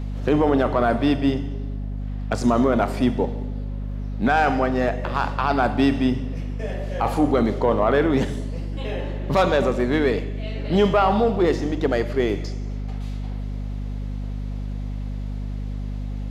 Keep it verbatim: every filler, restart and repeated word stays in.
Kwa hivyo mwenye kuna bibi asimamiwe na fibo, naye mwenye ha, hana bibi afugwe mikono. Haleluya. Bwana Yesu asifiwe. Nyumba ya Mungu iheshimike, my friend.